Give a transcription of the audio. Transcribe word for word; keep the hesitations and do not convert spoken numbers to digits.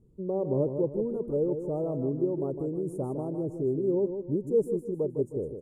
માં મહત્વપૂર્ણ પ્રયોગશાળા મૂલ્યો માટેની સામાન્ય શ્રેણીઓ નીચે સૂચિબદ્ધ છે.